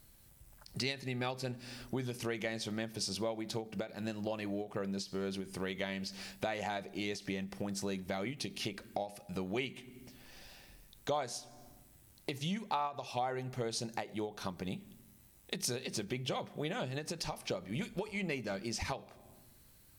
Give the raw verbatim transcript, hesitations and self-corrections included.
D'Anthony Melton with the three games for Memphis as well, we talked about, and then Lonnie Walker and the Spurs with three games. They have E S P N Points League value to kick off the week. Guys, if you are the hiring person at your company, it's a it's a big job, we know, and it's a tough job. You, what you need, though, is help.